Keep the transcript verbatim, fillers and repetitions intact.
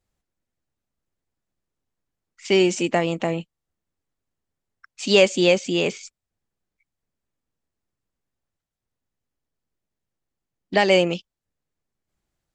Sí, sí, está bien, está bien. Sí es, sí es, sí es. Dale, dime.